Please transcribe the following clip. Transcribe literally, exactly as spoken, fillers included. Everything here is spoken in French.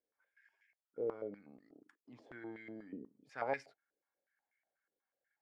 Hem, il se ça reste